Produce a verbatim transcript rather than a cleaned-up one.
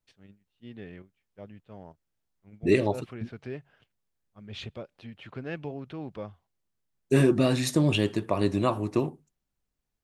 qui sont inutiles et où tu perds du temps, hein. Donc bon, D'ailleurs, en ça, fait, faut les sauter. Ah, mais je sais pas, tu, tu connais Boruto ou pas? euh, bah justement, j'allais te parler de Naruto.